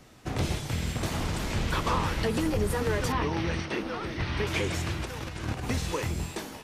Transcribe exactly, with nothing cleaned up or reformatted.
Come on. A unit is under attack. No resting. Make haste. This way.